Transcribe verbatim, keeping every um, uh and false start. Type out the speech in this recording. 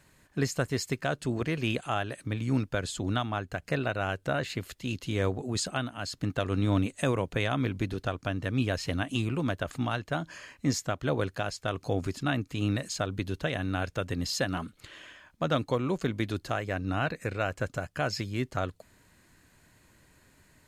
L-istatistika turi li għal miljun persuna Malta kellha rata xi ftit jew wis anqas minn tal-Unjoni Ewropea mill-bidu tal-pandemija sena ilu meta f'Malta instab l-ewwel każ tal-COVID nineteen sal-bidu ta' Jannar ta' din is-sena. Madankollu fil-bidu ta' Jannar ir-rata ta' każijiet tal